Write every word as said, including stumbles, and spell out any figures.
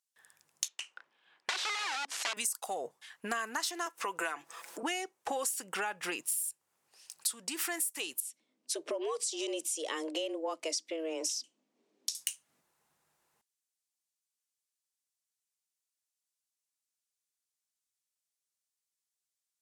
National Youth Service Corps na national program wey postgraduates to different states to promote unity and gain work experience.